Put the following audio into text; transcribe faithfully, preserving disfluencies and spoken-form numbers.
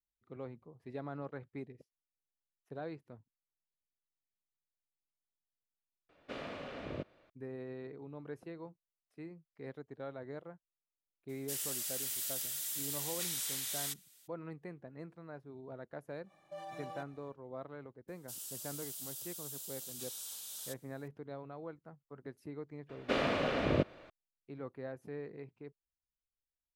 psicológico. Se llama No respires. ¿Se la ha visto? De un hombre ciego, ¿sí? Que es retirado de la guerra, que vive solitario en su casa. Y unos jóvenes intentan, bueno, no intentan, entran a su, a la casa de él, intentando robarle lo que tenga, pensando que como es ciego no se puede defender. Y al final la historia da una vuelta, porque el ciego tiene su habilidad y lo que hace es que